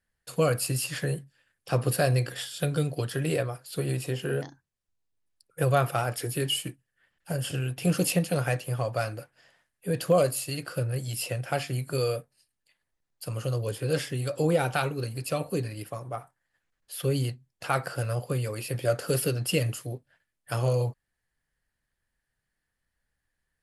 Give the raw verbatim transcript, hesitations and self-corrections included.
土耳其其实它不在那个申根国之列嘛，所以其实没有办法直接去。但是听说签证还挺好办的，因为土耳其可能以前它是一个怎么说呢？我觉得是一个欧亚大陆的一个交汇的地方吧，所以它可能会有一些比较特色的建筑。然后